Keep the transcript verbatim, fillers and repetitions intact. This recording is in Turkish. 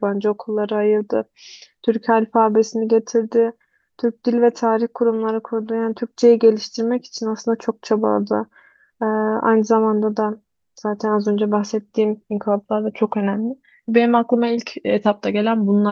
yabancı okulları ayırdı. Türk alfabesini getirdi. Türk Dil ve Tarih kurumları kurdu. Yani Türkçeyi geliştirmek için aslında çok çabaladı. Ee, aynı zamanda da zaten az önce bahsettiğim inkılaplar da çok önemli. Benim aklıma ilk etapta gelen bunlar